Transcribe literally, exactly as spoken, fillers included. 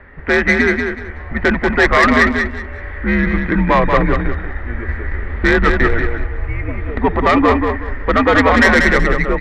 ਤੇ ਜੀ ਵੀ ਤੈਨੂੰ ਕੁੱਤੇ ਖਾਣਗੇ ਵੀ ਤੈਨੂੰ ਮਾਰਦਾ ਇਹ ਦੱਸਿਆ ਕੋਈ ਪਤੰਗ ਪਤੰਗਾਂ ਦੇ ਬਹਾਨੇ ਲੈ ਕੇ ਜਾਂਦਾ ਸੀਗਾ